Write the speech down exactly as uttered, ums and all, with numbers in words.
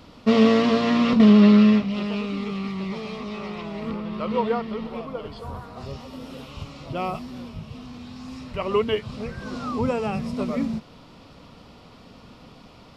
D'abord, regarde, t'as vu beaucoup d'Alexandre. Là, Perlonnet. Ouh là là, t'as vu?